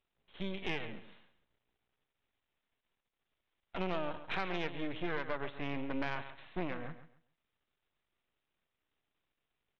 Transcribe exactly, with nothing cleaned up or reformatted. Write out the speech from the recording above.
He is. I don't know how many of you here have ever seen The Masked Singer.